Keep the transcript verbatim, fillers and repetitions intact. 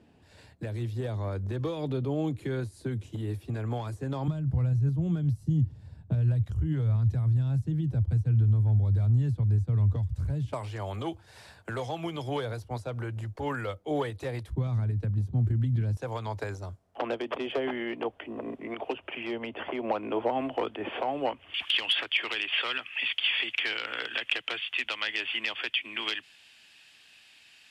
La rivière déborde donc, ce qui est finalement assez normal pour la saison, même si la crue intervient assez vite après celle de novembre dernier sur des sols encore très chargés en eau. Laurent Munro est responsable du pôle eau et territoire à l'établissement public de la Sèvre nantaise. On avait déjà eu donc une, une grosse pluviométrie au mois de novembre, décembre, qui ont saturé les sols, et ce qui fait que la capacité d'emmagasiner en fait une nouvelle